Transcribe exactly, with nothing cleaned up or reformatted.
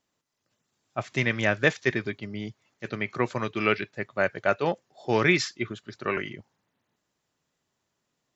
Αυτή είναι μια δεύτερη δοκιμή για το μικρόφωνο του Logitech Vibe εκατό χωρίς ήχους πληκτρολογίου.